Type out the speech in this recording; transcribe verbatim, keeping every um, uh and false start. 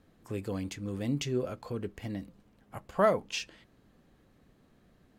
going to move into a codependent approach.